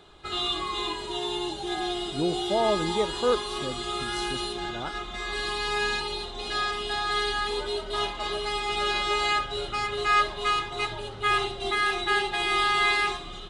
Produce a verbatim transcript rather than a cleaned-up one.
You'll fall and get hurt, said his sister Lot.